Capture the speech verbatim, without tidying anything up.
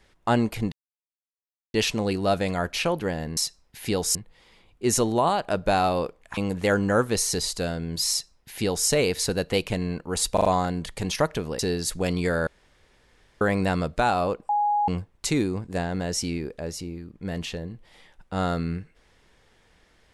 unconditionally loving our children feel is a lot about having their nervous systems feel safe so that they can respond constructively. This is when you're bring them about to them, as you as you mentioned. Um,